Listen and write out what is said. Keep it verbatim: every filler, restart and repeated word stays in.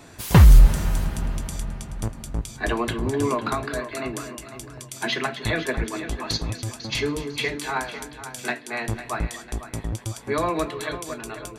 I don't want to rule or conquer anyone. I should like to help everyone if possible. Jew, Gentile, black man, white. We all want to help one another.